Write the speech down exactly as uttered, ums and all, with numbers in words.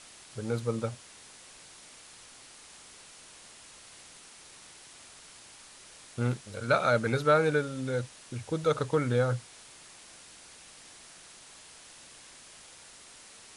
بالنسبة لده. مم. لا، بالنسبة يعني للكود ده ككل يعني.